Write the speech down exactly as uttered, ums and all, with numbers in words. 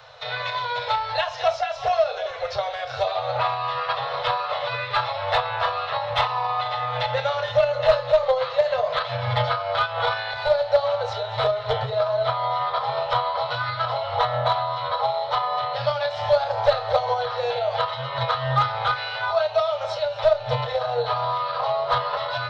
Las cosas pueden ir mucho mejor. Menor y fuerte como el hielo, fuego me siento en tu piel. Menor es fuerte como el hielo, fuego me siento en tu piel.